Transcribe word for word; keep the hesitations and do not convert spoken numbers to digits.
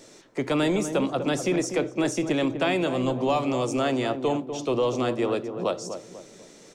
К экономистам относились как к носителям тайного, но главного знания о том, что должна делать власть.